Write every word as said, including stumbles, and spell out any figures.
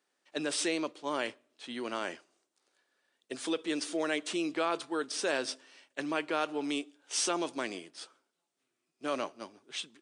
And the same apply to you and I. In Philippians four nineteen, God's word says, and my God will meet some of my needs. No, no, no, no. There should be,